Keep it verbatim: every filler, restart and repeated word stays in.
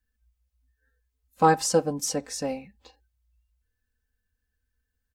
five seven six eight.